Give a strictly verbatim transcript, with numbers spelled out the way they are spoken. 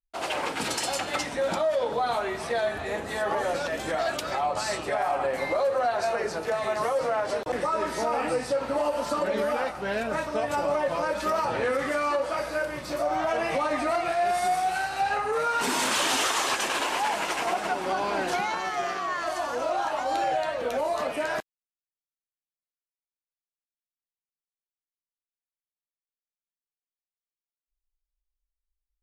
Oh, wow, he's got it in the airmail that job. Outstanding. Road rash, ladies and gentlemen, road rash. Come on for something. Ready, relax, man. Here we go. Flags are up.